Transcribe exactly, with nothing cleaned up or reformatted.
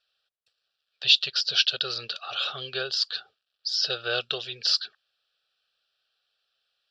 Wichtigste Städte sind Archangelsk, Sewerdowinsk.